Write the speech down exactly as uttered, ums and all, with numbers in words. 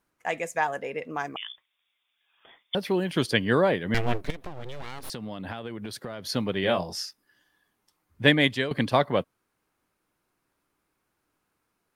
I guess, validate it in my mind. That's really interesting. You're right. I mean, when people, when you ask someone how they would describe somebody else, they may joke and talk about